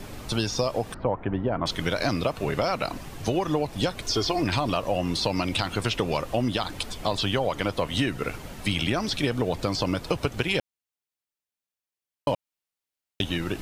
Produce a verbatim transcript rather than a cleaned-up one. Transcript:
visa och saker vi gärna skulle vilja ändra på i världen. Vår låt Jaktsäsong handlar om, som man kanske förstår, om jakt, alltså jagandet av djur. William skrev låten som ett öppet brev. Djur